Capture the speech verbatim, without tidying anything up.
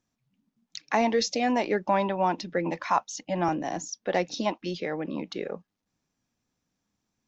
I understand that you're going to want to bring the cops in on this, but I can't be here when you do.